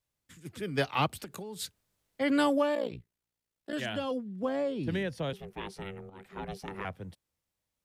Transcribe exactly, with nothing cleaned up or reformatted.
the obstacles. There's no way. There's yeah. no way. To me, it's always been fascinating. Like, how does that happen?